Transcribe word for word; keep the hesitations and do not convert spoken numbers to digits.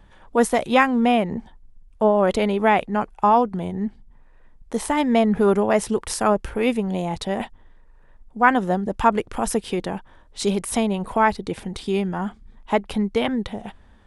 was that young men, or at any rate not old men, the same men who had always looked so approvingly at her, one of them, the public prosecutor, she had seen in quite a different humour, had condemned her.